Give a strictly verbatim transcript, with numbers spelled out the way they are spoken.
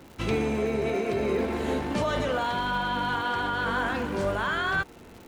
Ki vagy lángolás.